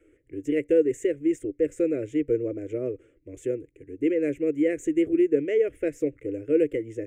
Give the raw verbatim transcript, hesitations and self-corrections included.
Le directeur des services aux personnes âgées, Benoît Major, mentionne que le déménagement d'hier s'est déroulé de meilleure façon que la relocalisation.